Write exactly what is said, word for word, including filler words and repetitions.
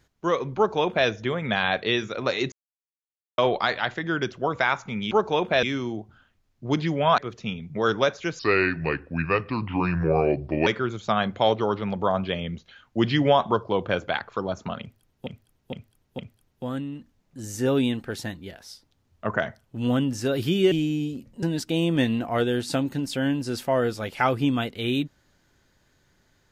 Brooke Lopez doing that is it's. Oh, I, I figured it's worth asking you, Brooke Lopez. You would you want a team where let's just say like we've entered Dream World, the Lakers have signed Paul George and LeBron James. Would you want Brooke Lopez back for less money? One zillion percent yes. Okay. One zil- he is in this game, and are there some concerns as far as like how he might aid?